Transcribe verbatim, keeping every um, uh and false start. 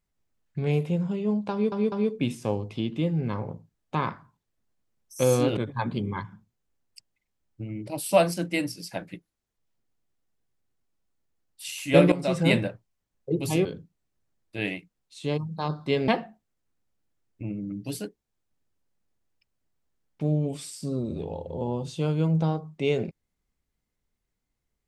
每天会用到又又又比手提电脑大呃是，的产品吗？嗯，它算是电子产品，需要电用动汽车？到电的，诶，不是，还有对，需要用到电呢？嗯，不是，不是哦，哦需要用到电。